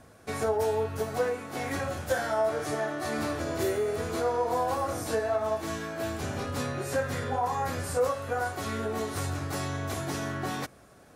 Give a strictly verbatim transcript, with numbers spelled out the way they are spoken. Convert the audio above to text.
Told the way you felt is that you hated yourself. Is everyone so confused?